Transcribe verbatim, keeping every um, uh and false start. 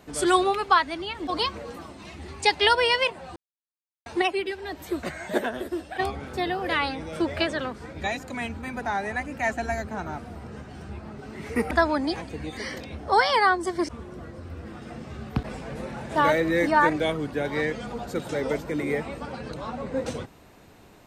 Slow mo में बातें नहीं है, हो गया? चक लो भैया, फिर मैं वीडियो बनाती हूँ। तो चलो उड़ाए, फूक के चलो। गाइस कमेंट में बता देना कि कैसा लगा खाना आपको। पता वो नहीं। ओए आराम से फिर। गाइस ये गंगा हुज्जा के सब्सक्राइबर्स के लिए